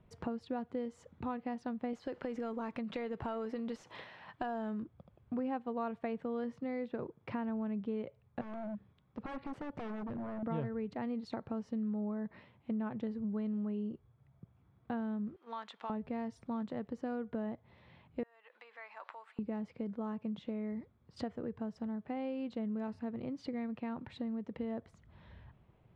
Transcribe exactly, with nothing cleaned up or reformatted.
post about this podcast on Facebook, please go like and share the post. And just um we have a lot of faithful listeners, but kind of want to get uh, the podcast out there a little bit more, broader yeah. reach. I need to start posting more, and not just when we um launch a podcast, launch an episode, but it would be very helpful if you guys could like and share stuff that we post on our page. And we also have an Instagram account, Pursuing with the Pips.